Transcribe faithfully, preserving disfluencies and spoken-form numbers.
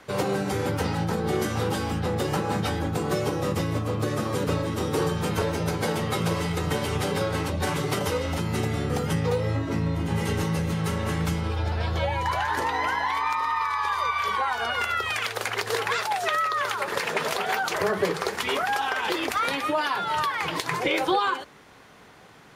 Perfect. B flat. B flat. B flat.